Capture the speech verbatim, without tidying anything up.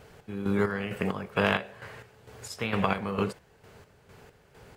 or anything like that. Standby modes.